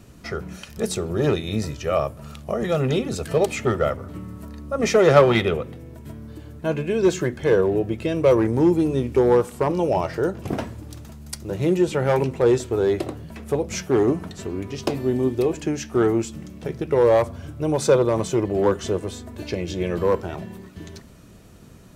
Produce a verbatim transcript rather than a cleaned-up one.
It's a really easy job. All you're going to need is a Phillips screwdriver. Let me show you how we do it. Now to do this repair, we'll begin by removing the door from the washer. The hinges are held in place with a Phillips screw, so we just need to remove those two screws, take the door off, and then we'll set it on a suitable work surface to change the inner door panel.